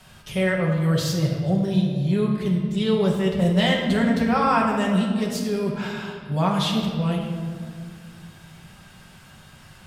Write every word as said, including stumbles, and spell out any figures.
care of your sin. Only you can deal with it and then turn it to God, and then he gets to wash it white